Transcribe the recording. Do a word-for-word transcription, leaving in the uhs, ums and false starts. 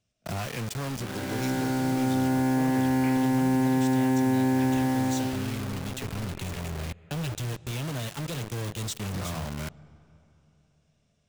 Uh, in terms of the way that the news is reported, I'm gonna do it. I'm gonna I'm gonna go against you on this. Oh man.